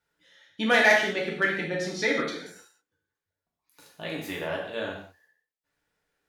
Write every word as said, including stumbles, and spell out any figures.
He might actually make a pretty convincing Sabretooth. I can see that, yeah.